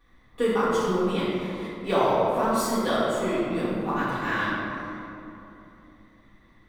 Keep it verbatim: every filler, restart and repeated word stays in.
对方出面，有方式的去圆滑它。